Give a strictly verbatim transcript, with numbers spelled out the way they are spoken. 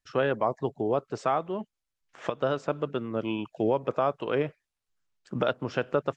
شوية يبعت له قوات تساعده، فده سبب إن القوات بتاعته إيه، بقت مشتتة